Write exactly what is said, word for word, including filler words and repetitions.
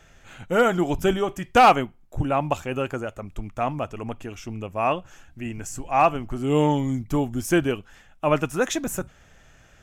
אה, אני רוצה להיות איתה, וכולם בחדר כזה, אתה מטומטם ואתה לא מכיר שום דבר, והיא נשואה, והם כזה, טוב, בסדר. אבל אתה צודק שבסדר...